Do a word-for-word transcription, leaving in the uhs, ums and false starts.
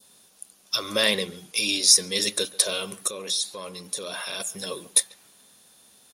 A minim is a musical term corresponding to a half note.